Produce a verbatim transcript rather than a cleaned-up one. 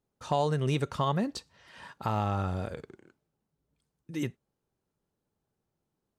call and leave a comment. Uh, it,